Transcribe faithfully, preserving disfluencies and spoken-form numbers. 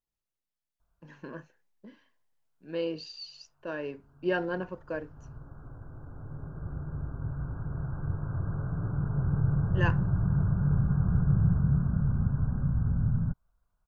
ماشي طيب، يلا انا فكرت. لا.